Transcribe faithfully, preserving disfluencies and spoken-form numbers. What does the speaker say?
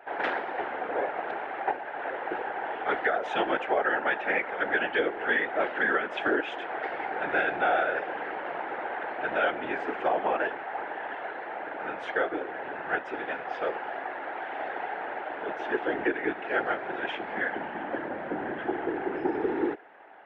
I've got so much water in my tank. I'm going to do a pre a pre-rinse first, and then uh, and then I'm going to use the foam on it, and then scrub it, and rinse it again. So let's see if I can get a good camera position here.